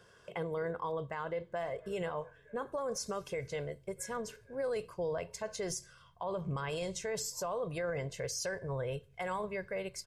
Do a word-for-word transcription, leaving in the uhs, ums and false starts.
and learn all about it. But, you know, not blowing smoke here, Jim. It, it sounds really cool, like touches all of my interests, all of your interests, certainly, and all of your great experience.